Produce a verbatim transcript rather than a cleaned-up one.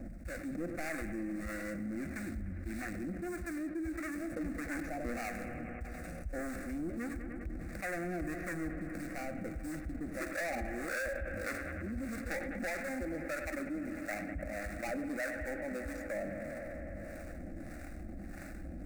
Un detalhe do músico, imagina que você também tem um programa como foi cancelado. Ouvindo, falando, deixa eu ver o significado aqui, o que pode. É, tudo de pode ser uma história para de música, vários lugares contam dessa história.